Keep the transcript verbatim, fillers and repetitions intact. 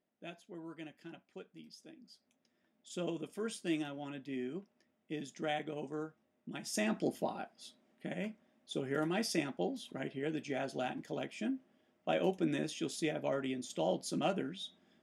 That's where we're going to kind of put these things. So the first thing I want to do is drag over my sample files. Okay, so here are my samples right here, the Jazz Latin collection. If I open this, you'll see I've already installed some others.